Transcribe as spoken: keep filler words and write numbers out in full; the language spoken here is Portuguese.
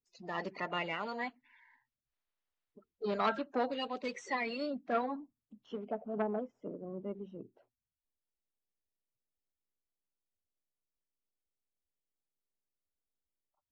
estudado e trabalhado, né? E nove e pouco já vou ter que sair, então tive que acordar mais cedo, não teve jeito.